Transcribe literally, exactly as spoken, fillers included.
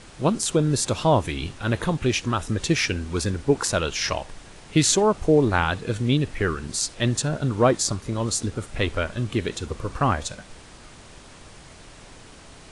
Once when Mister Harvey, an accomplished mathematician, was in a bookseller's shop, he saw a poor lad of mean appearance enter and write something on a slip of paper and give it to the proprietor.